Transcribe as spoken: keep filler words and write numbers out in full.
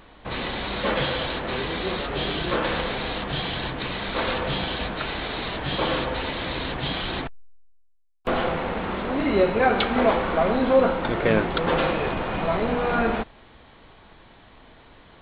也不要吃了，老鹰说的。OK 了。老鹰呢？